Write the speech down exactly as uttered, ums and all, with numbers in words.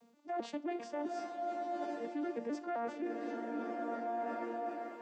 That should make sense if you look at this graph here.